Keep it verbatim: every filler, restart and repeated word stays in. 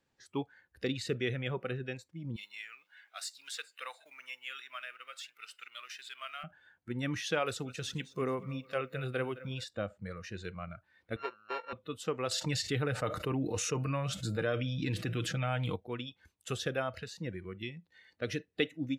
který se během jeho prezidentství měnil a s tím se trochu měnil i manévrovací prostor Miloše Zemana, v němž se ale současně promítal ten zdravotní stav Miloše Zemana. Tak to, co vlastně z těchto faktorů osobnost, zdraví, institucionální okolí, co se dá přesně vyvodit. Takže teď uvidíme,